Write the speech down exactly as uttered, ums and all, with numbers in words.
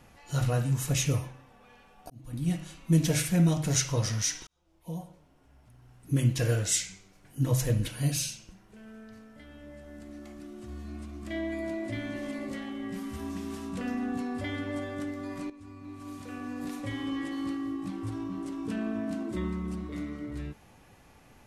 La ràdio fa això, companyia, mentre fem altres coses o mentre no fem res.